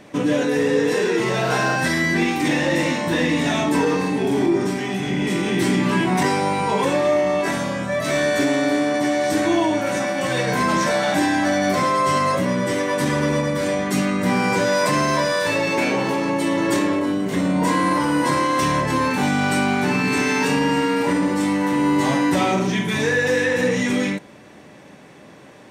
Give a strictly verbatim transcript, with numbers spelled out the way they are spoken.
Ninguém tem amor por mim. Oh, segura essa poeira, a tarde veio.